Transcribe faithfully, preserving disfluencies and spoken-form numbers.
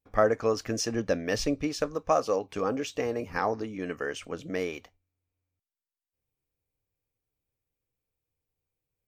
particle is considered the missing piece of the puzzle to understanding how the universe was made.